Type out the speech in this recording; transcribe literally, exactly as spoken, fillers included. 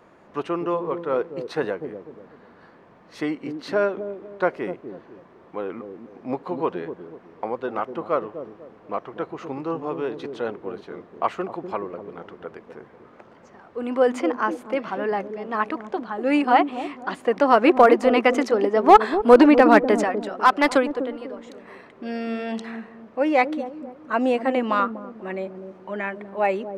প্রচণ্ড একটা ইচ্ছা জাগে। সেই ইচ্ছাটাকে মানে মুখ্য করে আমাদের নাট্যকার নাটকটা খুব সুন্দরভাবে চিত্রায়ন করেছেন। আসুন, খুব ভালো লাগবে নাটকটা দেখতে। উনি বলছেন আসতে ভালো লাগবে, নাটক তো ভালোই হয়, আসতে তো হবেই। পরের জনের কাছে চলে যাব। মধুমিতা ভট্টাচার্য, আপনার চরিত্রটা নিয়ে দর্শক। ওই একই, আমি এখানে মা, মানে ওনার ওয়াইফ।